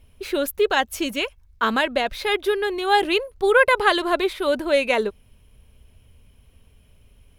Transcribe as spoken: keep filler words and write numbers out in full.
স্বস্তি পাচ্ছি যে আমার ব্যবসার জন্য নেওয়া ঋণ পুরোটা ভালোভাবে শোধ হয়ে গেল।